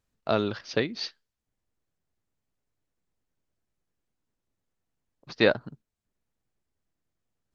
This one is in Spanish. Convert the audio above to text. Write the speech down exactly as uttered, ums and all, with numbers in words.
al seis. Hostia,